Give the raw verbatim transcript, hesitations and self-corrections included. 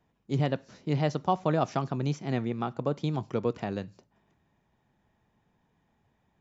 It had a, it has a portfolio of strong companies and a remarkable team of global talent.